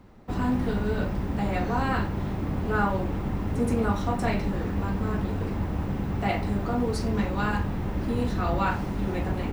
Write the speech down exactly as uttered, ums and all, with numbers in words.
ข้างเธอแต่ว่าเราจริงๆเราเข้าใจเธอมากๆเลยแต่เธอก็รู้ใช่ไหมว่าพี่เขาอะอยู่ในตำแหน่ง